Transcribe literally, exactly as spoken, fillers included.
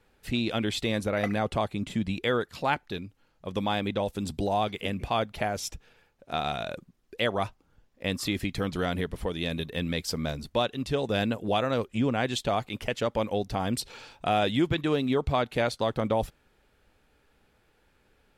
if he understands that I am now talking to the Eric Clapton of the Miami Dolphins blog and podcast uh, era, and see if he turns around here before the end and, and makes amends. But until then, why don't I, you and I just talk and catch up on old times? Uh, you've been doing your podcast, Locked on Dolphins.